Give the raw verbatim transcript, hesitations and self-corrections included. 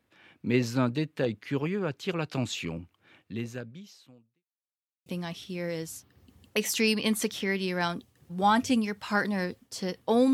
Mais un détail curieux attire l'attention. Les habits sont... The thing I hear is extreme insecurity around wanting your partner to only